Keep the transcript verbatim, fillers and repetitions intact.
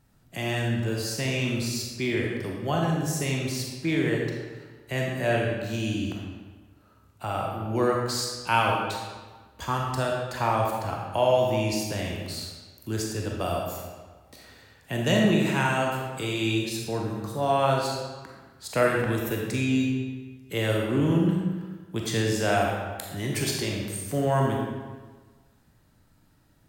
and the same Spirit, the one and the same Spirit, energy, uh, works out, panta tavta, all these things listed above. And then we have a subordinate clause, started with the D, erun, which is uh, an interesting form.